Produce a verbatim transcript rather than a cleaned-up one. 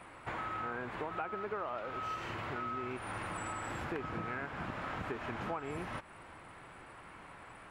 And it's going back in the garage in the station here. Station twenty.